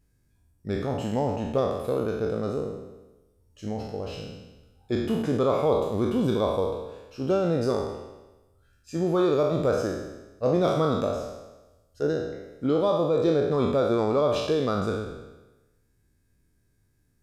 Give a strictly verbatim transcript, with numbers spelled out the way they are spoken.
Mais quand tu manges du pain, faire le Birkat Hamazon, tu manges pour Hachem. Et toutes les brachot, on veut tous des brachot. Je vous donne un exemple. Si vous voyez le Rabbi passer, Rabbi Nachman il passe. C'est-à-dire, le Rav Ovadia maintenant il passe devant, le Rav Shteinman.